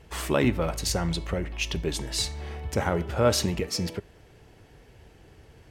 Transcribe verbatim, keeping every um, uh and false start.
flavour to Sam's approach to business, to how he personally gets inspiration.